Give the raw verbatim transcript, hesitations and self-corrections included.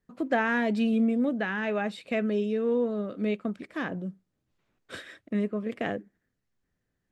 faculdade e me mudar, eu acho que é meio, meio complicado. É meio complicado.